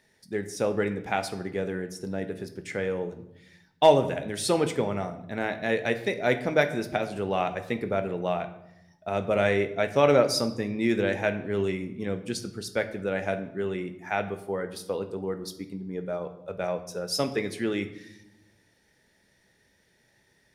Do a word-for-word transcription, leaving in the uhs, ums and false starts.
They're celebrating the Passover together. It's the night of his betrayal and all of that. And there's so much going on. And I, I, I think I come back to this passage a lot. I think about it a lot. Uh, but I, I thought about something new that I hadn't really, you know, just the perspective that I hadn't really had before. I just felt like the Lord was speaking to me about, about uh, something. It's really